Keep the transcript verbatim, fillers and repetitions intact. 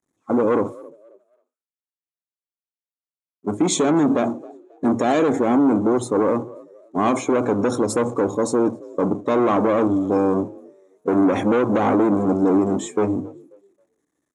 حاجة قرف. مفيش يا عم، انت انت عارف يا عم البورصة بقى، معرفش بقى كانت داخلة صفقة وخسرت فبتطلع بقى ال- الإحباط ده علينا ولا ايه، أنا مش فاهم.